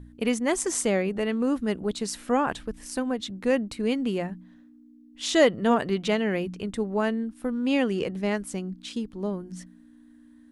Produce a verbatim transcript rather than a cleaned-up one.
It is necessary that a movement which is fraught with so much good to India should not degenerate into one for merely advancing cheap loans.